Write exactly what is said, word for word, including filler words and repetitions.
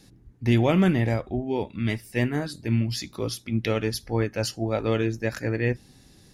De igual manera hubo mecenas de músicos, pintores, poetas, jugadores de ajedrez.